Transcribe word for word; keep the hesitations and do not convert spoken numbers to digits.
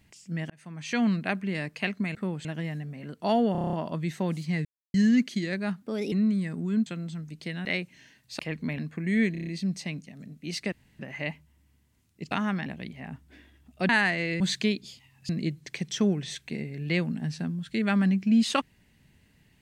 med reformationen, der bliver kalkmalet på, malerierne malet over, og vi får de her hvide kirker, både inde i og uden, sådan som vi kender i dag. Så kalkmalen på Lyø ligesom tænkt, jamen vi skal da have et barmaleri her. Og der er øh, måske sådan et katolsk øh, levn, altså måske var man ikke lige så